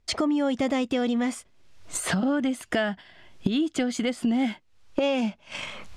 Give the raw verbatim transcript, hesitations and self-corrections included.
仕込みをいただいております。そうですか、いい調子ですね。ええ、